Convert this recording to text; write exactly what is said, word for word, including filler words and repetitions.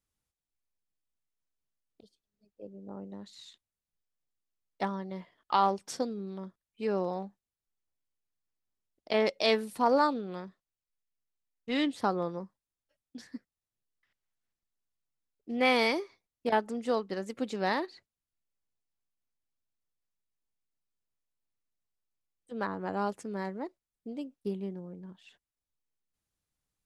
İkide gelin oynar. Yani altın mı? Yo. Ev, ev falan mı? Düğün salonu. Ne? Yardımcı ol biraz. İpucu ver. Altı mermer, altı mermer. Şimdi gelin oynar.